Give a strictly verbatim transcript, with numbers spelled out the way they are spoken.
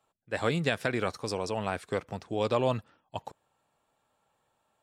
De ha ingyen feliratkozol az onlifekör pont hu oldalon, akkor